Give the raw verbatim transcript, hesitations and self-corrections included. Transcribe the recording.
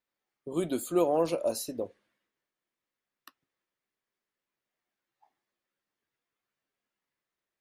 Rue de Fleuranges à Sedan